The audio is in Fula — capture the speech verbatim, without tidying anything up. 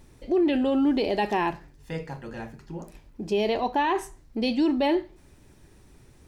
ɓurde lollude e Dakar. Fait cartographique trois. Jeere Okas nde Diourbel